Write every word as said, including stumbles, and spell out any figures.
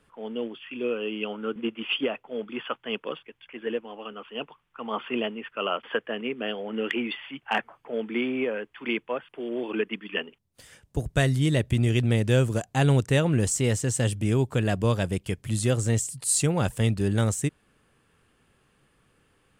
On a aussi là, et on a des défis à combler certains postes, que tous les élèves vont avoir un enseignant pour commencer l'année scolaire. Cette année, bien, on a réussi à combler euh, tous les postes pour le début de l'année. Pour pallier la pénurie de main-d'œuvre à long terme, le C S S H B O collabore avec plusieurs institutions afin de lancer